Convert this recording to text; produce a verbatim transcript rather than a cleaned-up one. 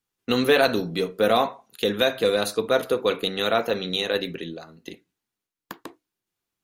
Non v'era dubbio, però, che il vecchio aveva scoperto qualche ignorata miniera di brillanti.